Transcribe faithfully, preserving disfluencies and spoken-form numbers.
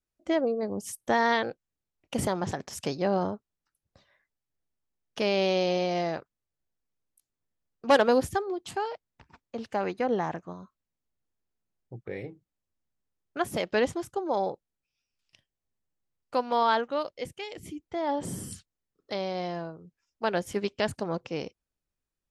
A mí me gustan que sean más altos que yo, que, bueno, me gusta mucho el cabello largo. Ok. No sé, pero es más como, como algo, es que si te has, eh, bueno, si ubicas como que